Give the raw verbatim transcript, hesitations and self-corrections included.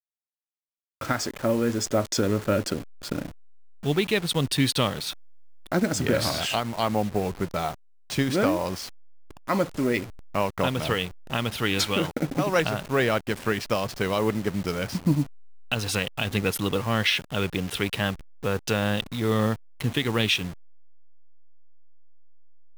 classic Hellraiser stuff to refer to. So, well, we gave this one two stars. I think that's a yes. bit harsh. I'm I'm on board with that. Two really? stars. I'm a three. Oh god. I'm a no. three. I'm a three as well. Hellraiser uh, three, I'd give three stars to. I wouldn't give them to this. As I say, I think that's a little bit harsh. I would be in the three camp. But uh, your configuration.